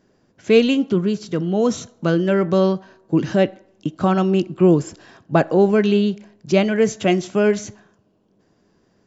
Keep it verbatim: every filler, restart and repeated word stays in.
failing to reach the most vulnerable could hurt economic growth, but overly generous transfers